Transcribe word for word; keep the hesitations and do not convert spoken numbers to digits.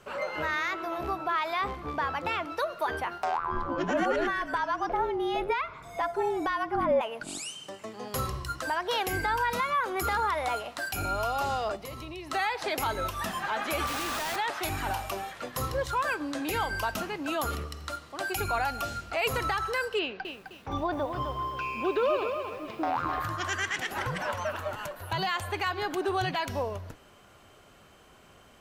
মা তুমি খুব ভালো, বাবাটা একদম পচা। মা বাবা কোথাও নিয়ে যায় তখন বাবাকে ভালো লাগে। বাবাকে এমনিতেও ভালো লাগে, এমনিতেও ভালো লাগে। ও যে জিনিস দেয় সে ভালো, আর যে জিনিস দেয় না সে খারাপ। সব নিয়ম, বাচ্চাদের নিয়ম, কোনো কিছু করার নেই। এই তো ডাক নাম কি? বুদু। বুদু? তাহলে আজ থেকে আমিও বুদু বলে ডাকবো।